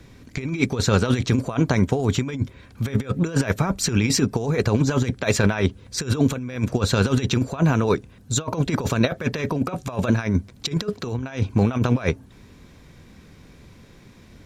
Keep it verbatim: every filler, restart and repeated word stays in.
Kiến nghị của Sở Giao dịch Chứng khoán Thành phố Hồ Chí Minh về việc đưa giải pháp xử lý sự cố hệ thống giao dịch tại sở này sử dụng phần mềm của Sở Giao dịch Chứng khoán Hà Nội do Công ty Cổ phần ép pê tê cung cấp vào vận hành chính thức từ hôm nay, mùng năm tháng bảy.